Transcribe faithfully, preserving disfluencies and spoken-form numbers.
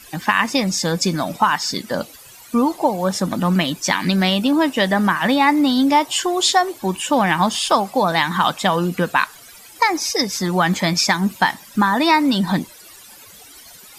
发现蛇颈龙化石的。如果我什么都没讲，你们一定会觉得玛丽安妮应该出身不错，然后受过良好教育，对吧？但事实完全相反，玛丽安妮很